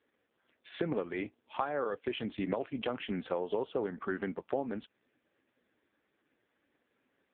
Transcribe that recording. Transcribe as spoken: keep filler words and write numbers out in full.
Similarly, higher efficiency multi-junction cells also improve in performance